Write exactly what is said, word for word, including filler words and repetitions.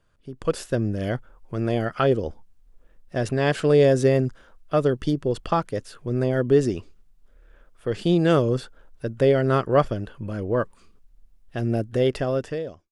He puts them there when they are idle, as naturally as in other people's pockets when they are busy. For he knows that they are not roughened by work, and that they tell a tale.